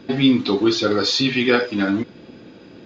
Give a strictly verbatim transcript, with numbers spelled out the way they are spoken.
Ha vinto questa classifica in almeno